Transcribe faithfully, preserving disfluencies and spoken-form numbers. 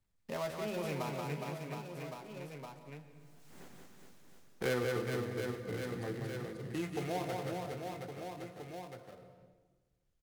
Eu acho que nem usa embarque, nem usa embarque, nem usa embarque, né? É, eu, eu, eu, eu, eu, mas incomoda, incomoda, incomoda, incomoda, cara.